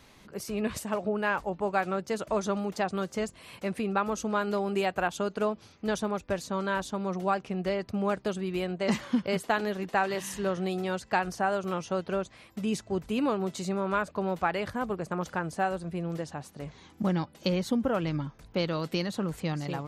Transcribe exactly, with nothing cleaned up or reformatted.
si no es alguna o pocas noches o son muchas noches. En fin, vamos sumando un día tras otro. No somos personas, somos Walking Dead, muertos vivientes. Están irritables los niños, cansados nosotros. Discutimos muchísimo más como pareja porque estamos cansados. En fin, un desastre. Bueno, es un problema, pero tiene solución. Sí. El,